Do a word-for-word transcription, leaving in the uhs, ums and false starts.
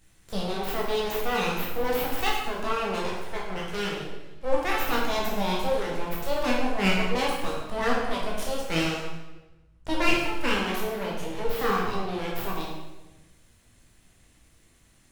In Pennsylvania's France, the most successful diamond expert mechanic. In the first decade of the eighteen hundreds, two types of work of Mason, the old Quaker cheese brand. They worked for farmers in the region and sold in New York City.